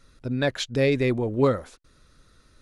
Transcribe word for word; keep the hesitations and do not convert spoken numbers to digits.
The next day they were worth